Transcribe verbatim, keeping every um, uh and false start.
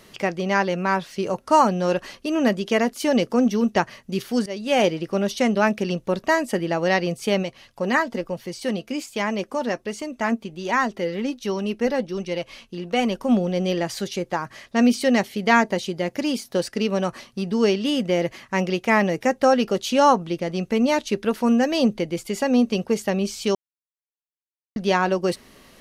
Il cardinale Murphy O'Connor, in una dichiarazione congiunta diffusa ieri, riconoscendo anche l'importanza di lavorare insieme con altre confessioni cristiane e con rappresentanti di altre religioni per raggiungere il bene comune nella società. La missione affidataci da Cristo, scrivono i due leader, anglicano e cattolico, ci obbliga ad impegnarci profondamente ed estesamente in questa missione, il dialogo